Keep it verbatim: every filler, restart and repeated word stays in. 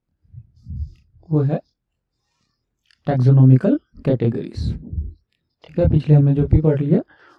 वो है taxonomical categories. ठीक है, पिछले हमने जो भी पढ़ लिया